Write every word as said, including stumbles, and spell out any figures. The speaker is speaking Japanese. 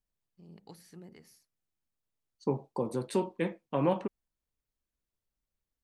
えーおすすめです。そっか、じゃあちょっと、え、アマプ